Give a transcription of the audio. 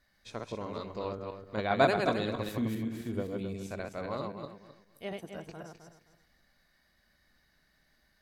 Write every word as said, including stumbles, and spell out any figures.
És akkor onnantól megáll. Bár nem értem, hogy a fű-fű-fűve mi szerepe van. Érthetetlen.